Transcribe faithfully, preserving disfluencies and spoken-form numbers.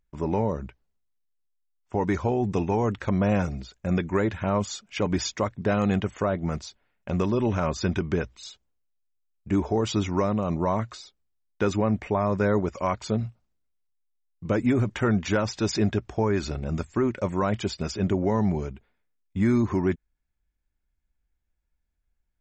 of the Lord. For behold, the Lord commands, and the great house shall be struck down into fragments, and the little house into bits. Do horses run on rocks? Does one plow there with oxen? But you have turned justice into poison, and the fruit of righteousness into wormwood, you who